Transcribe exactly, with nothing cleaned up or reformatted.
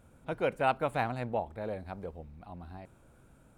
ถ้าเกิดจะรับกาแฟอะไรบอกได้เลยครับเดี๋ยวผมเอามาให้